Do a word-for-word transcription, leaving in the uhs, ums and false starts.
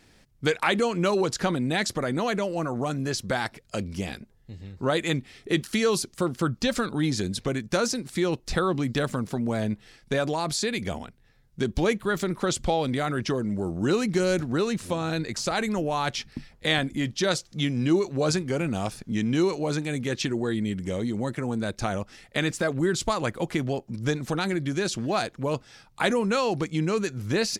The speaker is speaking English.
that I don't know what's coming next, but I know I don't want to run this back again. Mm-hmm. Right. And it feels for, for different reasons, but it doesn't feel terribly different from when they had Lob City going. That Blake Griffin, Chris Paul, and DeAndre Jordan were really good, really fun, exciting to watch. And it just, you knew it wasn't good enough. You knew it wasn't going to get you to where you need to go. You weren't going to win that title. And it's that weird spot like, okay, well, then if we're not going to do this, what? Well, I don't know, but you know that this